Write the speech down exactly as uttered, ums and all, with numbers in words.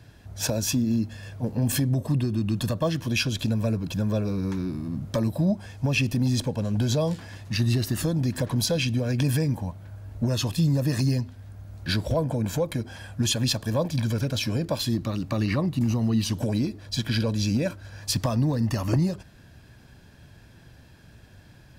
Ça, on, on fait beaucoup de, de, de tapage pour des choses qui n'en valent, qui n'en valent euh, pas le coup. Moi, j'ai été ministre des Sports pendant deux ans. Je disais à Stéphane, des cas comme ça, j'ai dû en régler vingt, quoi. Où à la sortie, il n'y avait rien. Je crois encore une fois que le service après-vente, il devrait être assuré par, ces, par, par les gens qui nous ont envoyé ce courrier. C'est ce que je leur disais hier. C'est pas à nous à intervenir.